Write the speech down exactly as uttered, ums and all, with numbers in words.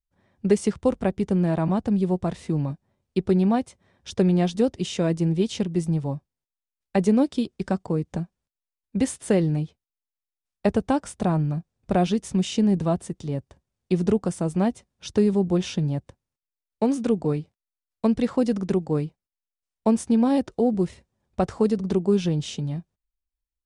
до сих пор пропитанный ароматом его парфюма, и понимать, что меня ждет еще один вечер без него. Одинокий и какой-то бесцельный. Это так странно, прожить с мужчиной двадцать лет, и вдруг осознать, что его больше нет. Он с другой. Он приходит к другой. Он снимает обувь, подходит к другой женщине.